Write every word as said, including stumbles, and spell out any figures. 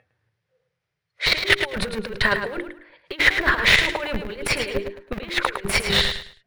শেষ পর্যন্ত ঠাকুর ঈষৎ হাস্য করে বলেছিলেন, বেশ করেছিস।